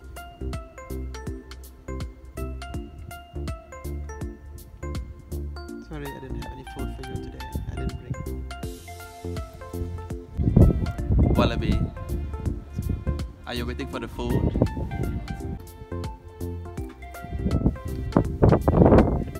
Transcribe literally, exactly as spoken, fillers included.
Sorry, I didn't have any food for you today. I didn't bring Wallaby. Are you waiting for the food?